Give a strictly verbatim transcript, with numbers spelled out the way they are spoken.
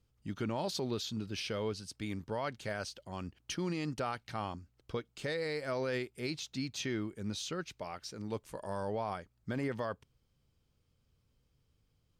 You can also listen to the show as it's being broadcast on tune in dot com. Put K A L A H D two in the search box and look for R O I. Many of our